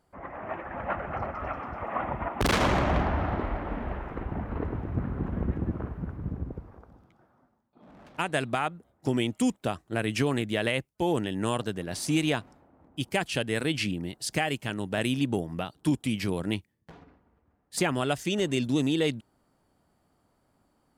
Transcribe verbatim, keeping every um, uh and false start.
Ad al-Bab, come in tutta la regione di Aleppo, nel nord della Siria, i caccia del regime scaricano barili bomba tutti i giorni. Siamo alla fine del duemiladodici.